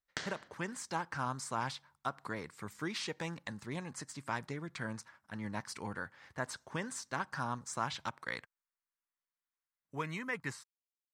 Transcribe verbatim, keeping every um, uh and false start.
Hit up quince.com slash upgrade for free shipping and three sixty-five day returns on your next order. That's quince.com slash upgrade. When you make decisions